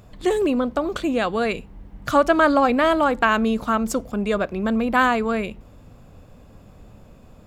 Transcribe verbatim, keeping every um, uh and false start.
เรื่องนี้มันต้องเคลียร์เว้ยเขาจะมาลอยหน้าลอยตามีความสุขคนเดียวแบบนี้มันไม่ได้เว้ย